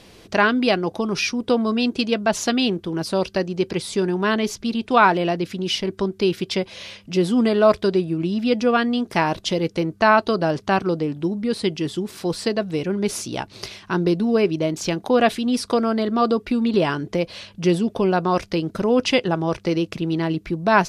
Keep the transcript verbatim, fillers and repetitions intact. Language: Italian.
Entrambi hanno conosciuto momenti di abbassamento, una sorta di depressione umana e spirituale, la definisce il pontefice. Gesù nell'orto degli ulivi e Giovanni in carcere, tentato dal tarlo del dubbio se Gesù fosse davvero il Messia. Ambedue, evidenzia ancora, finiscono nel modo più umiliante. Gesù con la morte in croce, la morte dei criminali più bassi,